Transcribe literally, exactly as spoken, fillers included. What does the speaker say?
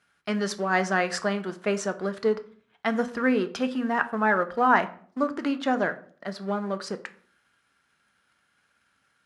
In this wise I exclaimed with face uplifted, and the three, taking that for my reply, looked at each other as one looks at